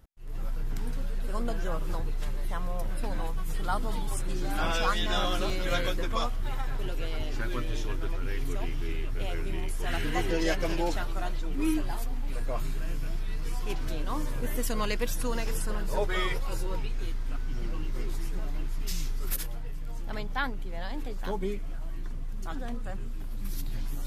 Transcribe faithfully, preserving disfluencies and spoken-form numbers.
Secondo giorno, siamo, sono sull'autobus di San Giovanni di quello che... Sa quanti soldi prego di e quindi la fila di gente che c'è ancora giù, questo è l'autobus. È pieno, queste sono le persone che sono giù. Siamo in tanti, veramente in tanti. La gente.